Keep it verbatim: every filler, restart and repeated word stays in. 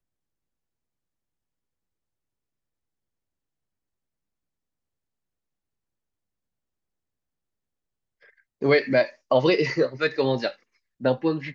Ouais, bah, en vrai, en fait, comment dire? D'un point de vue